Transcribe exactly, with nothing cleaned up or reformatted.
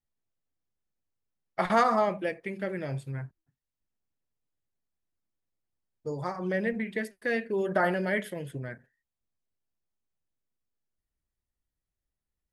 हाँ हाँ, black pink का भी नाम सुना है। तो हाँ, मैंने बीटीएस का एक वो डायनामाइट सॉन्ग सुना है।